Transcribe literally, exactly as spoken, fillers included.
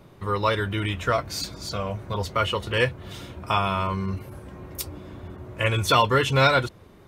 For lighter duty trucks, so a little special today. Um, and in celebration of that, I just